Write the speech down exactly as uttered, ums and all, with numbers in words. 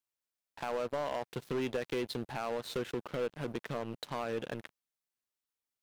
However, after three decades in power, social credit had become tired and